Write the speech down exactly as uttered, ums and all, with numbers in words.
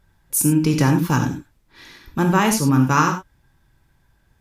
die dann fallen. Man weiß, wo man war